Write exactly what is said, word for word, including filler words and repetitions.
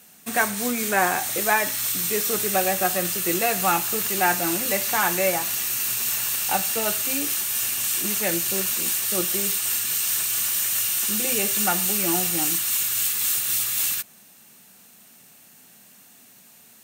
Ka bouille là, et va de sauter bagage ça fait sauter les vents sauter là-dedans, les chaleurs a sorti, il fait sauter, sauter. Oubliez si ma bouillon vient.